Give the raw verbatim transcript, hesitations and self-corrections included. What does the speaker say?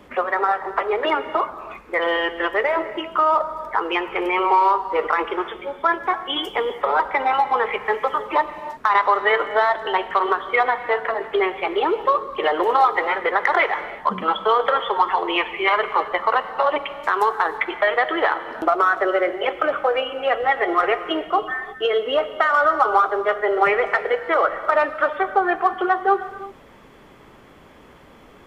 Programa de acompañamiento del propedéutico, también tenemos del ranking ocho cincuenta y en todas tenemos un asistente social para poder dar la información acerca del financiamiento que el alumno va a tener de la carrera, porque nosotros somos la Universidad del Consejo Rectores que estamos adscrita de gratuidad. Vamos a atender el miércoles, jueves y viernes de nueve a cinco y el día sábado vamos a atender de nueve a trece horas. Para el proceso de postulación